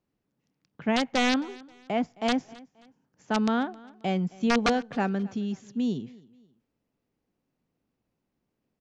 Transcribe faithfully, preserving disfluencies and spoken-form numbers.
Claire Tham, S S Sarma, and Cecil Clementi Smith.